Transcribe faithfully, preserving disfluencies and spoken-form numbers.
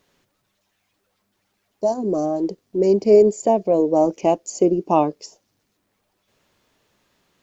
Belmond maintains several well-kept city parks.